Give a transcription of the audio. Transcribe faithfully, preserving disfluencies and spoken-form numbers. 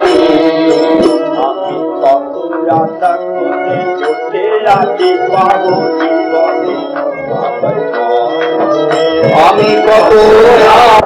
আমি কত আশা করে চোখে রাখি পাবো জীবনে আমি কত